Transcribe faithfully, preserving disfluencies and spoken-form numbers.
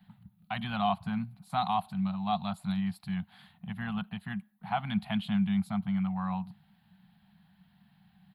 I do that often. It's not often, but a lot less than I used to. If you're if you're have an intention of doing something in the world,